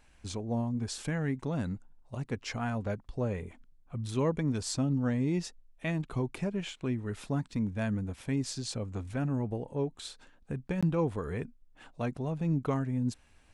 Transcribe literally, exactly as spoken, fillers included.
along this fairy glen like a child at play, absorbing the sun rays and coquettishly reflecting them in the faces of the venerable oaks that bend over it like loving guardians.